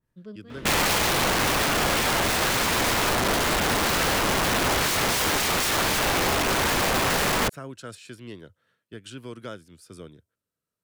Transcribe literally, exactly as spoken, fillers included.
Vâng, vâng. Yıllar cały czas się zmienia, jak żywy organizm w sezonie.